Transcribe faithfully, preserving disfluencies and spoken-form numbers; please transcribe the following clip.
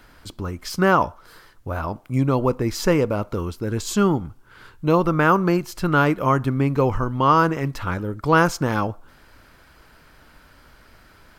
Blake Snell. Well, you know what they say about those that assume. No, the mound mates tonight are Domingo Germán and Tyler Glasnow.